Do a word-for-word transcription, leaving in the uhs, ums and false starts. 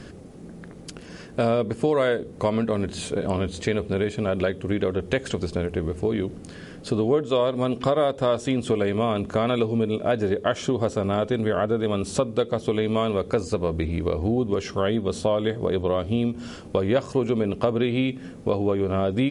Uh, before I comment on its on its chain of narration, I'd like to read out a text of this narrative before you. So the words are: Man qara Tasin Sulaiman kana lahu min al-ajri ashru hasanatin bi adadi man saddaqa Sulaiman wa kazzaba bihi wa Hud wa Shu'aib wa Salih wa Ibrahim wa yakhruju min qabrihi wa huwa yunadi